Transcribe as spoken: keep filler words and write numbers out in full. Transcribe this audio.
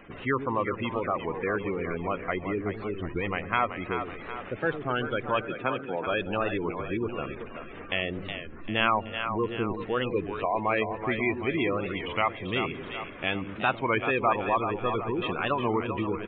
hear from other people about what they're doing and what ideas and solutions they might have, because the first times I collected tentacles, I had no idea what to do with them. And now Wilson Sporting Goods saw my previous video and reached out to me. And that's what I say about a lot of this other solution. I don't know what to do with